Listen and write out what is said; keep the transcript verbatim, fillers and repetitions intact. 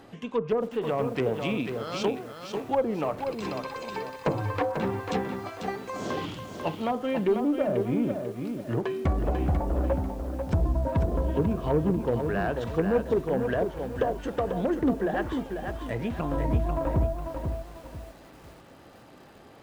इसी को जड़ से जानते हैं जी, सो वरी नॉट। अपना तो ये डेली का है जी। Housing complex, commercial complex, top to top multiplex है जी।